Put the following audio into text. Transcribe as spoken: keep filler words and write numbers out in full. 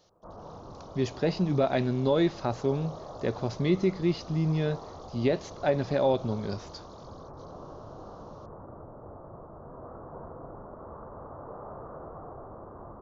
Wir sprechen über eine Neufassung der Kosmetikrichtlinie, die jetzt eine Verordnung ist.